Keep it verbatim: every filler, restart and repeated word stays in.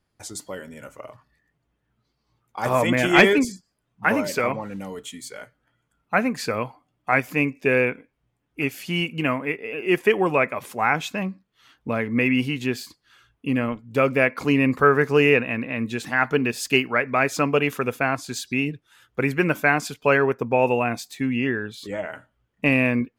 fastest player in the N F L. I oh, think man. he I is. Think, I think so. I want to know what you say. I think so. I think that if he, you know, if it were like a flash thing, like maybe he just, you know, dug that clean in perfectly and, and, and just happened to skate right by somebody for the fastest speed. But he's been the fastest player with the ball the last two years. Yeah. And